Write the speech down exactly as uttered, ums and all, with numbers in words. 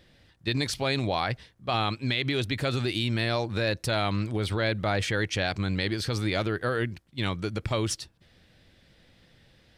Didn't explain why. Um, maybe it was because of the email that um, was read by Sherry Chapman. Maybe it's because of the other, or you know, the, the post.